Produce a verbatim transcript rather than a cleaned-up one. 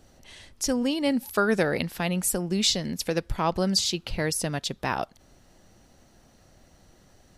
to lean in further in finding solutions for the problems she cares so much about.